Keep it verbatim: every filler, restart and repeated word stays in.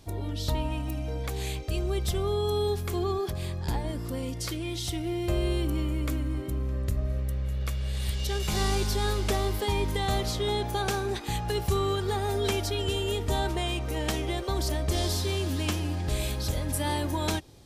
呼吸，因为祝福爱会继续。张开将单飞的翅膀，背负了历经阴影和每个人梦想的心灵。现在我